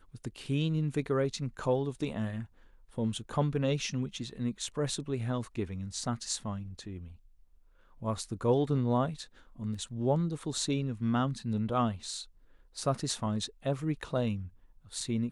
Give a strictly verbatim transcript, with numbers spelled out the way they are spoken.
with the keen, invigorating cold of the air, forms a combination which is inexpressibly health-giving and satisfying to me, whilst the golden light on this wonderful scene of mountain and ice satisfies every claim of scenic